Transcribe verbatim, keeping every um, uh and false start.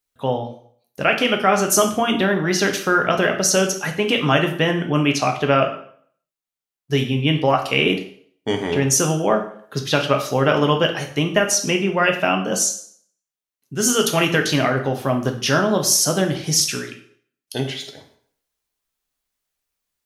that I came across at some point during research for other episodes. I think it might have been when we talked about the Union blockade mm-hmm. during the Civil War, because we talked about Florida a little bit. I think that's maybe where I found this. This is a twenty thirteen article from the Journal of Southern History. Interesting.